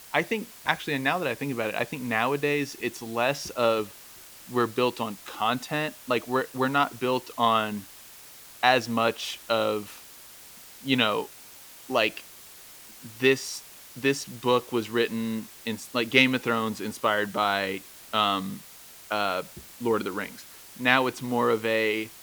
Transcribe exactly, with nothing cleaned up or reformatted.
I think actually, and now that I think about it, I think nowadays it's less of we're built on content. Like we're we're not built on as much of, you know, like this this book was written in like Game of Thrones inspired by um, uh, Lord of the Rings. Now it's more of a